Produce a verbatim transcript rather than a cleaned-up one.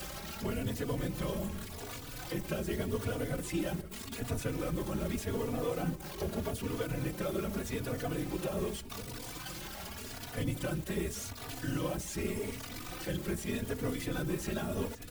Bueno, en este momento está llegando Clara García, está saludando con la vicegobernadora, ocupa su lugar en el estrado de la presidenta de la Cámara de Diputados. En instantes lo hace el presidente provisional del Senado,